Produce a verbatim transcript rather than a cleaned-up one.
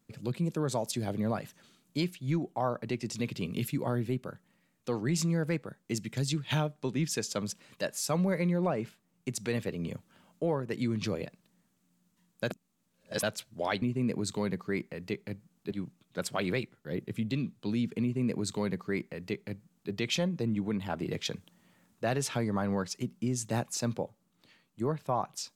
looking at the results you have in your life. If you are addicted to nicotine, if you are a vapor, the reason you're a vapor is because you have belief systems that somewhere in your life it's benefiting you or that you enjoy it. That's, that's why anything that was going to create addic- a, you, that's why you vape, right? If you didn't believe anything that was going to create addic- a, addiction, then you wouldn't have the addiction. That is how your mind works. It is that simple. Your thoughts